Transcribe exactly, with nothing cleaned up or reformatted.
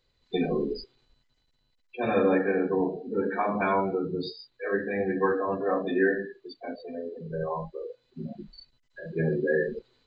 you know, it's kind of like a little, the compound of just everything we worked on throughout the year, just kind of seeing everything pay off. But, you know, at the end of the day,